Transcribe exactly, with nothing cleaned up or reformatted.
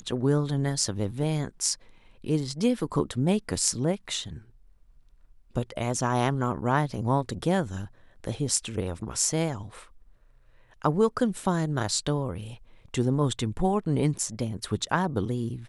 such a wilderness of events, it is difficult to make a selection. But as I am not writing altogether the history of myself, I will confine my story to the most important incidents which I believe